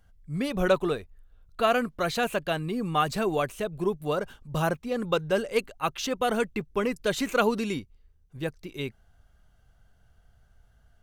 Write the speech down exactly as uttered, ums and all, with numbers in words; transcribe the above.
मी भडकलोय, कारण प्रशासकांनी माझ्या व्हॉट्सअॅप ग्रुपवर भारतीयांबद्दल एक आक्षेपार्ह टिप्पणी तशीच राहू दिली. व्यक्ती एक